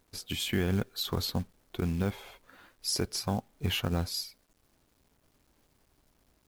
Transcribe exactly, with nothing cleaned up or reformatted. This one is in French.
Place du Suel, soixante-neuf, sept cents Échallens